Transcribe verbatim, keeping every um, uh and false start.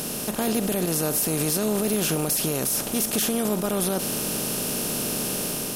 о либерализации визового режима с ЕС. Из Кишинева Бороза.